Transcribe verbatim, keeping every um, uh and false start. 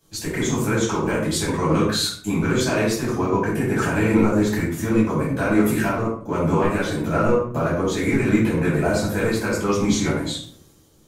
Este queso fresco gratis en Roblox, ingresa a este juego que te dejaré en la descripción y comentario fijado, cuando hayas entrado, para conseguir el ítem deberás hacer estas dos misiones.